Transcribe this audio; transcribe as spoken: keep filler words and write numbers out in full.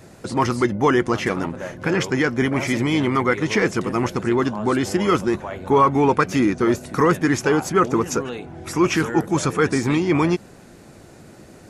сможет быть более плачевным. Конечно, яд гремучей змеи немного отличается, потому что приводит к более серьезной коагулопатии, то есть кровь перестает свертываться. В случаях укусов этой змеи мы не